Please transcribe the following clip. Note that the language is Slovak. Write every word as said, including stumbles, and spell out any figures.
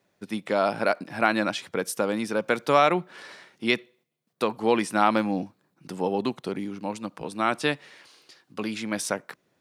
sa týka hra, hrania našich predstavení z repertoáru. Je to kvôli známemu dôvodu, ktorý už možno poznáte. Blížime sa k